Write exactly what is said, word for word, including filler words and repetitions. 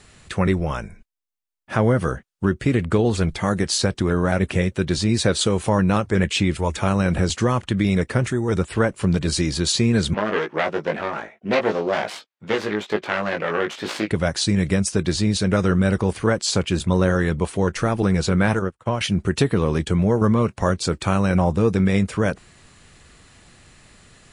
twenty-one. However, repeated goals and targets set to eradicate the disease have so far not been achieved, while Thailand has dropped to being a country where the threat from the disease is seen as moderate rather than high. Nevertheless, visitors to Thailand are urged to seek a vaccine against the disease and other medical threats such as malaria before traveling as a matter of caution, particularly to more remote parts of Thailand, although the main threat